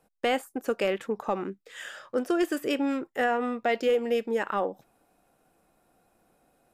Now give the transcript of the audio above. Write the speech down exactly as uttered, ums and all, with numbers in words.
besten zur Geltung kommen. Und so ist es eben ähm, bei dir im Leben ja auch.